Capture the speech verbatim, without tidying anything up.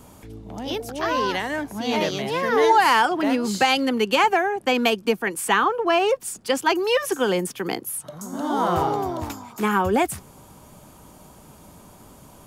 It's great. I don't see any instruments. Well, when That's... you bang them together, they make different sound waves, just like musical instruments. Oh. Now, let's...